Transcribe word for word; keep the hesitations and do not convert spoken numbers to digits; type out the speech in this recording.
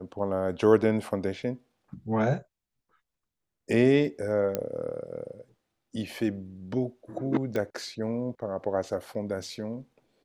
pour la Jordan Foundation. Ouais. Et euh, il fait beaucoup d'actions par rapport à sa fondation